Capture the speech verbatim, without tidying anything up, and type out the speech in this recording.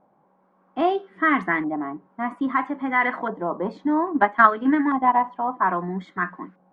ای فرزند من، نصیحت پدر خود را بشنو و تعالیم مادرت را فراموش مکن.